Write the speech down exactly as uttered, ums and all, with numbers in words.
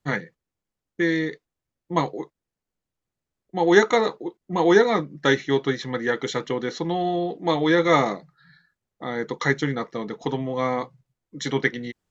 はい。で、まあ、おまあ、親から、おまあ、親が代表取締役社長で、その、まあ、親が、あえっと、会長になったので、子供が自動的に